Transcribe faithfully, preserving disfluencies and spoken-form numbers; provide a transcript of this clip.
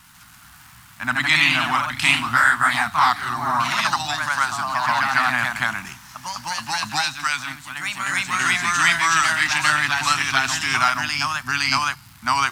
In the beginning of what became a very, very unpopular war, we had a bold president called John F. Kennedy. A bold, a bold, a bold president, a dreamer, a dreamer, a visionary, politically astute. I don't really know that